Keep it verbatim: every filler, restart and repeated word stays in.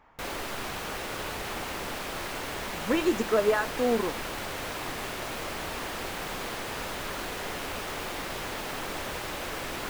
Выведи клавиатуру.